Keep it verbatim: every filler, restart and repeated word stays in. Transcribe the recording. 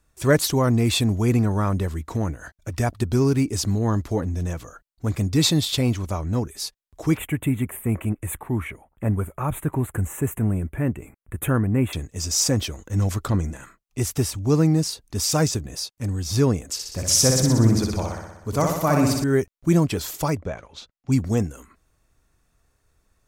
Threats to our nation waiting around every corner. Adaptability is more important than ever. When conditions change without notice, quick strategic thinking is crucial. And with obstacles consistently impending, determination is essential in overcoming them. It's this willingness, decisiveness, and resilience that sets Marines apart. With our fighting spirit, we don't just fight battles, we win them.